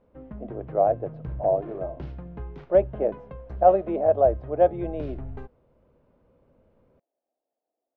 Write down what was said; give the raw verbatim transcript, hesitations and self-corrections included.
into a drive that's all your own. Brake kits, L E D headlights, whatever you need.